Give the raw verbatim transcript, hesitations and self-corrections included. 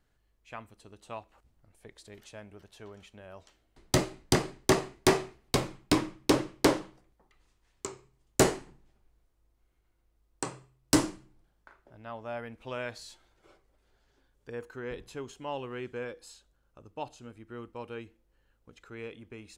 chamfer to the top and fixed each end with a two inch nail. And now they're in place, they've created two smaller rebates at the bottom of your brood body, which create your B